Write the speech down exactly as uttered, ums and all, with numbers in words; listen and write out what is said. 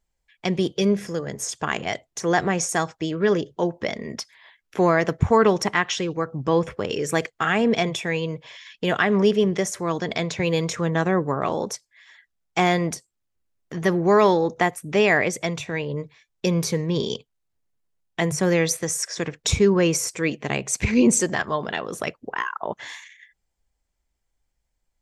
and be influenced by it, to let myself be really opened for the portal to actually work both ways. Like I'm entering, you know, I'm leaving this world and entering into another world. And the world that's there is entering into me. And so there's this sort of two-way street that I experienced in that moment. I was like, wow.